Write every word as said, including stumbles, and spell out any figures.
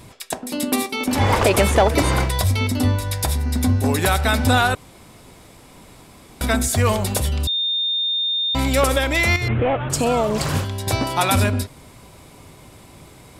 Taking selfies. Voy a cantar canción de mí. Get tanned. A la rep